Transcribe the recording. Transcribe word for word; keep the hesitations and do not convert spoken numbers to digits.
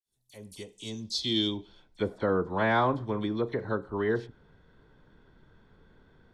and get into the third round. When we look at her career,